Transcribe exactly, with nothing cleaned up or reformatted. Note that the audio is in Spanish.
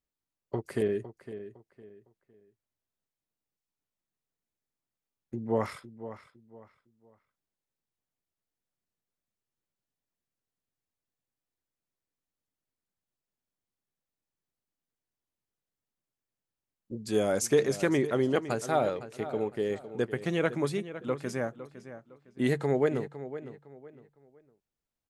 Ok, ok, ok, ok. Buah, buah, buah, buah. Ya, es que, es que a mí, a mí me ha pasado que como que de pequeño era como sí, lo que sea. Y dije como bueno.